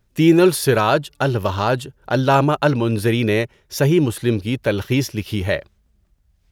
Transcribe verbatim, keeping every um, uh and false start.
تین السراج الوهاج علامہ المنذری نے صحیح مسلم کی تلخیص لکھی ہے۔